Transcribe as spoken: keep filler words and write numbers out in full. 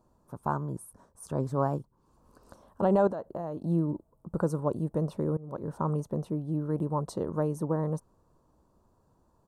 for families straight away. And I know that uh, you, because of what you've been through and what your family's been through, you really want to raise awareness.